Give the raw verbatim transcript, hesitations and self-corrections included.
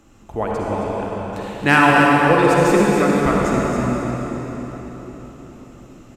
quite a while now. Now, what is specifically under practicing